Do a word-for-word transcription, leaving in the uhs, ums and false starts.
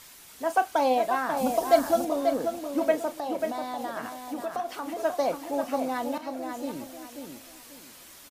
แล้วสเตจอ่ะมันต้องเป็นเครื่องมืออยู่เป็นสเตจแมนอ่ะอยู่ก็ต้องทำให้สเตจกูทำงานง่ายทำงานสิ